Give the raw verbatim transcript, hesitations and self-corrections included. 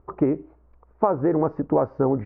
que fazer uma situação de